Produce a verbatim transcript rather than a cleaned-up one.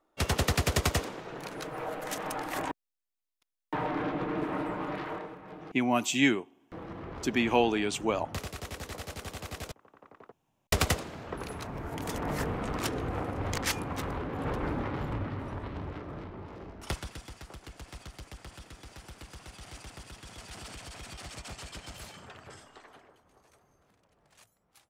He wants you to be holy as well.